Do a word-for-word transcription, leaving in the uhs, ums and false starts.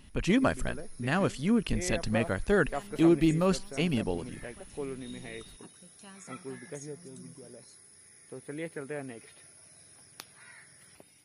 But you, my friend, now if you would consent to make our third, it would be most amiable of you. तो चलिए चलते हैं next.